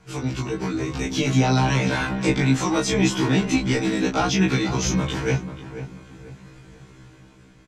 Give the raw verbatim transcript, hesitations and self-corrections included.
Forniture bollette, chiedi all'Arena e per informazioni e strumenti vieni nelle pagine per il consumatore.